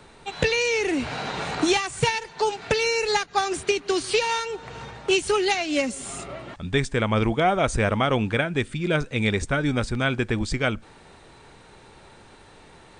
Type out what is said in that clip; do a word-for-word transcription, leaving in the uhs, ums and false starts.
Cumplir y hacer cumplir la Constitución y sus leyes. Desde la madrugada se armaron grandes filas en el Estadio Nacional de Tegucigalpa.